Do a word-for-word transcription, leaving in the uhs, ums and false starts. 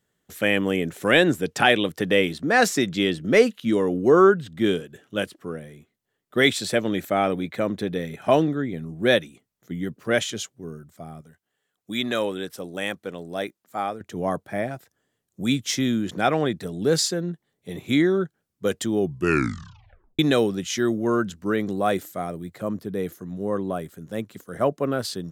Family and friends, the title of today's message is Make Your Words Good. Let's pray. Gracious Heavenly Father, we come today hungry and ready for your precious word, Father. We know that it's a lamp and a light, Father, to our path. We choose not only to listen and hear, but to obey. We know that your words bring life, Father. We come today for more life, and thank you for helping us. In